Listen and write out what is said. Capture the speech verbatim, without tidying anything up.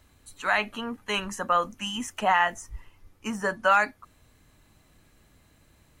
striking things about these cats is the dark